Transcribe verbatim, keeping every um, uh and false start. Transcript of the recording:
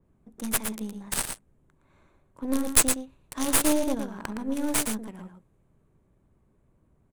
発見されています。このうち海底では奄美大島から